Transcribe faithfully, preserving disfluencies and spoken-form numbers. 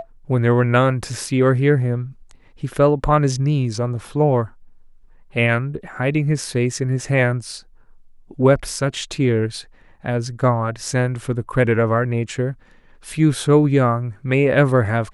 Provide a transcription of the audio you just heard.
When there were none to see or hear him, he fell upon his knees on the floor, and, hiding his face in his hands, wept such tears as God send for the credit of our nature, few so young may ever have